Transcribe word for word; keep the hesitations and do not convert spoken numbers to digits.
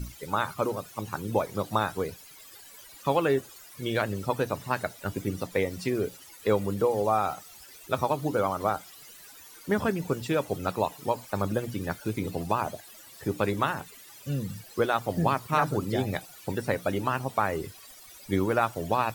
เห็นไหมเขาโดนคำถามนี้บ่อยมากๆเว้ยเขาก็เลยมีอันหนึ่งเขาเคยสัมภาษณ์กับหนังสือพิมพ์สเปนชื่อเอลมุนโดว่าแล้วเขาก็พูดไปประมาณว่าไม่ค่อยมีคนเชื่อผมนักหรอกว่าแต่มันเป็นเรื่องจริงนะคือสิ่งที่ผมวาดอ่ะคือปริมาตรเวลาผมวาดภาพหุ่นยิ่งอ่ะผมจะใส่ปริมาตรเข้าไปหรือเวลาผมวาด